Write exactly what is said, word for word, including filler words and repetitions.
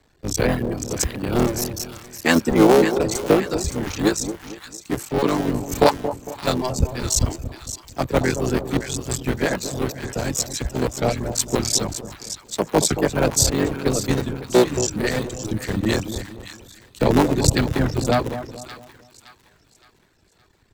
das hernias das crianças, entre outras tantas cirurgias que foram o foco da nossa atenção, através das equipes dos diversos hospitais que se colocaram à disposição. Só posso aqui agradecer pela vida de todos os médicos e enfermeiros que ao longo desse tempo têm ajudado